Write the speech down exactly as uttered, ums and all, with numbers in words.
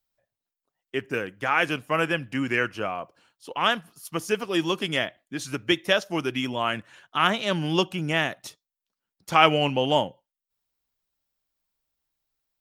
if the guys in front of them do their job. So I'm specifically looking at, this is a big test for the D-line, I am looking at Tywone Malone.